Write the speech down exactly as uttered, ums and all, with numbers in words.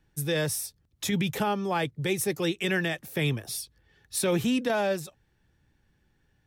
this to become like basically internet famous. So he does